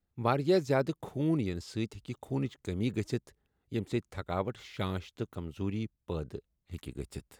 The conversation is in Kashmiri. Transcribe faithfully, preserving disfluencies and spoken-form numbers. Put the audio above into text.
واریاہ زیادٕ خوٗن یِنہٕ سۭتۍ ہیٚکہِ خوٗنٕچ کٔمی گٔژھِتھ، ییٚمہِ سۭتۍ تھکاوٹ، شانش تہٕ کمزوری پٲدٕ ہیٚکہِ گٔژھِتھ۔